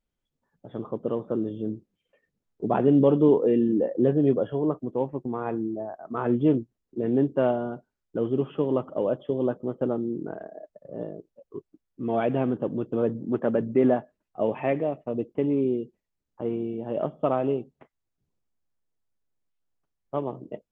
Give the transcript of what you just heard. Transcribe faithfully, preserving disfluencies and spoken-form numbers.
عشان خاطر اوصل للجيم. وبعدين برضو ال... لازم يبقى شغلك متوافق مع ال... مع الجيم، لان انت لو ظروف شغلك اوقات شغلك مثلا آه، مواعيدها مت- متبد- متبدله او حاجه، فبالتالي هي... هيأثر عليك. طبعا.